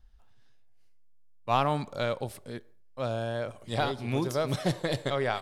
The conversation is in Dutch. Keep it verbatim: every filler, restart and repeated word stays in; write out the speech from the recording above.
Waarom, uh, of... Uh, uh, ja, jeetje, moet. We, oh ja,